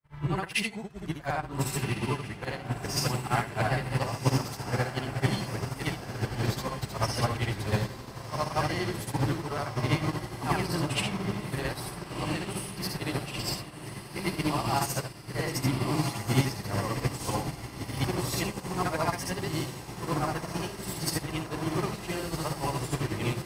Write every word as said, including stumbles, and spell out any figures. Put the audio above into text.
um artigo publicado no servidor de semana da revelação incrível de pessoas aparelhos sobre o aparelho mais antigo do universo, pelo menos diferentes. Ele tem uma massa de dez milhões de vezes maior que o Sol e fica no centro de uma galáxia dele, formada quinhentos e setenta milhões de anos após o surgimento